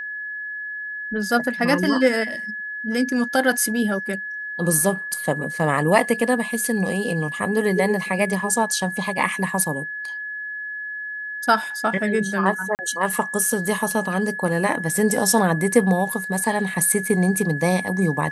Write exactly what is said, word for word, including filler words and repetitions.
بالظبط، مع الحاجات الوقت. اللي اللي انت مضطرة تسيبيها وكده. بالظبط. ف- فمع الوقت كده بحس انه ايه، انه الحمد لله ان الحاجه دي حصلت عشان في حاجه احلى حصلت. صح، صح انا مش جدا. عارفه مش عارفه القصه دي حصلت عندك ولا لا، بس انت اصلا عديتي بمواقف مثلا حسيتي ان انت متضايقه قوي وبعد